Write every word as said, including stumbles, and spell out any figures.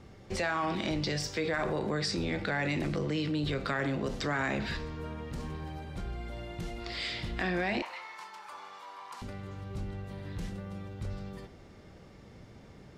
Down and just figure out what works in your garden, and believe me, your garden will thrive. All right.